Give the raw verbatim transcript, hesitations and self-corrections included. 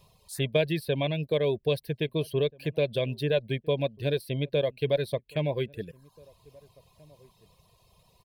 ଶିବାଜୀ ସେମାନଙ୍କର ଉପସ୍ଥିତିକୁ ସୁରକ୍ଷିତ ଜଞ୍ଜିରା ଦ୍ୱୀପ ମଧ୍ୟରେ ସୀମିତ ରଖିବାରେ ସକ୍ଷମ ହୋଇଥିଲେ।